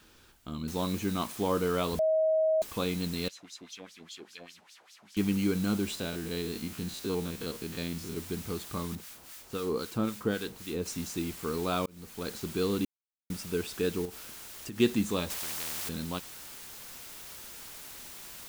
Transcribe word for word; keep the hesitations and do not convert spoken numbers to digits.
Um, as long as you're not Florida or Alabama playing in the S E C championship game, giving you another Saturday that you can still make up the games that have been postponed. So a ton of credit to the S E C for allowing the flexibility of their schedule to get these last three games in. And like